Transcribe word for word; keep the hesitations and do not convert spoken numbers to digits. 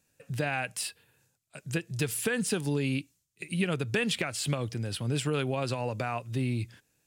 that the defensively, you know, the bench got smoked in this one. This really was all about the